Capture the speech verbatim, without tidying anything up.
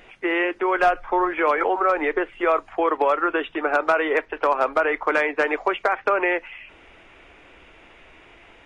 دولت پروژه‌های عمرانی بسیار پربار رو داشتیم، هم برای افتتاح هم برای کلنگ‌زنی. خوشبختانه